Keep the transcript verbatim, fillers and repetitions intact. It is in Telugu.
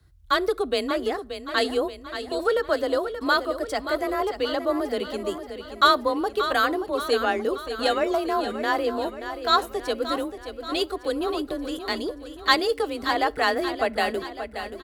అందుకు బెన్నయ్య అయ్యో పువ్వుల పొదలో మాకొక చక్కదనాల పిల్లబొమ్మ దొరికింది. ఆ బొమ్మకి ప్రాణం పోసేవాళ్ళు ఎవళ్ళైనా ఉన్నారేమో కాస్త చెబుదురు, నీకు పుణ్యం ఉంటుంది అని అనేక విధాలా ప్రాధేయపడ్డాడు.